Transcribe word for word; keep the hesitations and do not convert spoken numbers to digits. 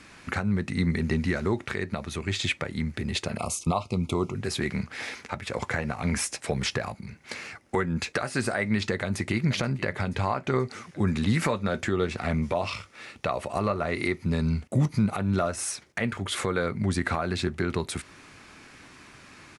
kann mit ihm in den Dialog treten, aber so richtig bei ihm bin ich dann erst nach dem Tod und deswegen habe ich auch keine Angst vorm Sterben. Und das ist eigentlich der ganze Gegenstand der Kantate und liefert natürlich einem Bach, der auf allerlei Ebenen guten Anlass, eindrucksvolle musikalische Bilder zu